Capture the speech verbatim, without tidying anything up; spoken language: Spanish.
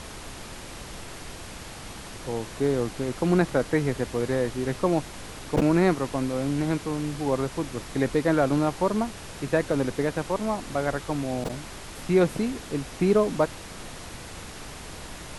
Ok, ok. Es como una estrategia, se podría decir. Es como, como un ejemplo, cuando un ejemplo un jugador de fútbol que le pega el balón de una forma y sabe que cuando le pega esa forma va a agarrar como sí o sí el tiro va.